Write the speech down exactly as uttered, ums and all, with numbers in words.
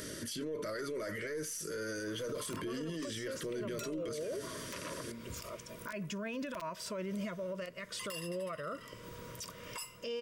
Effectivement, t'as raison, la Grèce, euh, j'adore ce pays et je vais y retourner bientôt parce que... I drained it off so I didn't have all that extra water.